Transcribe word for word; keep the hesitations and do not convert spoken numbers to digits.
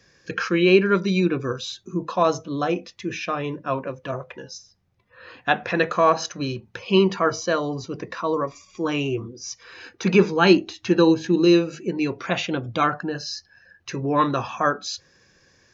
the creator of the universe, who caused light to shine out of darkness. At Pentecost, we paint ourselves with the color of flames to give light to those who live in the oppression of darkness, to warm the hearts